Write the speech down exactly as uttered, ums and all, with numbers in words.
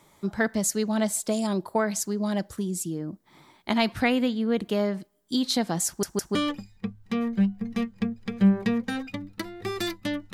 purpose. We want to stay on course. We want to please you. And I pray that you would give each of us